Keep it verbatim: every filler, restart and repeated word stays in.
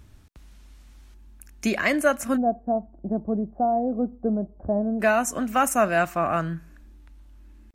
Die Einsatzhundertschaft der Polizei rückte mit Tränengas und Wasserwerfer an.